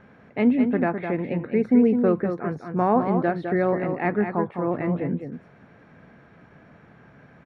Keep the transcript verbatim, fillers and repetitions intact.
Engine production increasingly focused on small industrial and agricultural engines.